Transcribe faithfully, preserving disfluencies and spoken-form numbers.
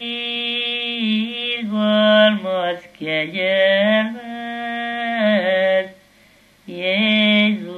izgalmas kegyelmet, Jézus.